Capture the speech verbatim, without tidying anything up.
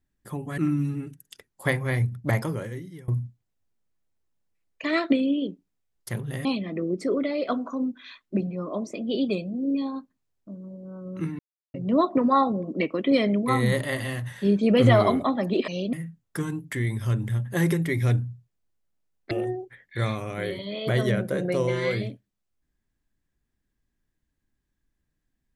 Không phải. Ừm, khoan khoan, bạn có gợi ý gì không? Khác đi. Chẳng lẽ Này là đố chữ đấy, ông không, bình thường ông sẽ nghĩ đến ờ, ừm, nước đúng không, để có thuyền đúng à, không, à, à, thì thì bây giờ ông ừm, ông phải nghĩ đến. kênh truyền hình hả? Ê, kênh truyền hình. Ừ. Ồ, rồi, Thế bây giờ thông tới thông minh tôi. đấy.